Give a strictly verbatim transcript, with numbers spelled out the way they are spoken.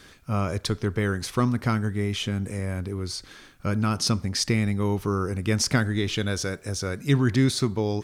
Uh, it took their bearings from the congregation, and it was uh, not something standing over and against the congregation as a as an irreducible